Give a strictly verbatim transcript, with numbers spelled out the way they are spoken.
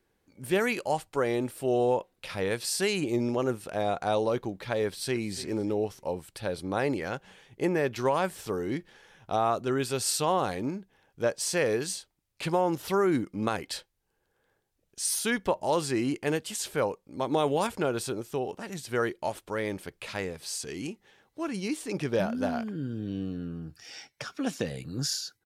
very off-brand for K F C. In one of our, our local K F Cs in the north of Tasmania, in their drive-through, uh, there is a sign that says, "Come on through, mate." Super Aussie, and it just felt... My, my wife noticed it and thought, that is very off-brand for K F C. What do you think about that? Mm, couple of things.